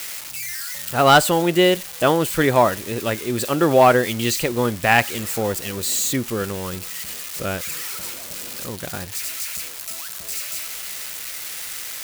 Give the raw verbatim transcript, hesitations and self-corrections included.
That last one we did, that one was pretty hard. It, like, it was underwater, and you just kept going back and forth, and it was super annoying. But, oh god.